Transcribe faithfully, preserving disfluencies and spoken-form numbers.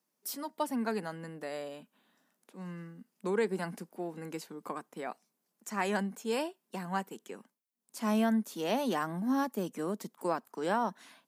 친오빠 생각이 났는데 좀 노래 그냥 듣고 오는 게 좋을 것 같아요. 자이언티의 양화대교. 자이언티의 양화대교 듣고 왔고요.